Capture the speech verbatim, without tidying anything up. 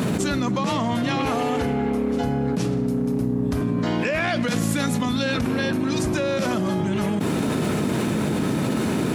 in the barnyard. Ever since my little red rooster